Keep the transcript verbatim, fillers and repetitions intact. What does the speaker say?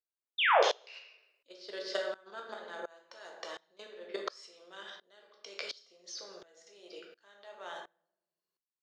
Ekiro kya bamaama na bataata n'ebiro by'okusiima narikuteeka ekitiinisa omu bazaire kandi abantu